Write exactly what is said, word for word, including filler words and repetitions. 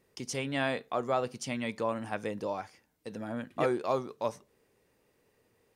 Coutinho, I'd rather Coutinho gone and have Van Dijk at the moment. Yep. I, I, I,